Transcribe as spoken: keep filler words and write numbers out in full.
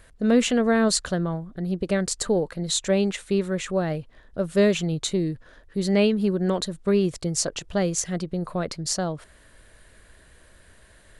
The motion aroused Clément, and he began to talk in a strange, feverish way of Virginie too, whose name he would not have breathed in such a place had he been quite himself.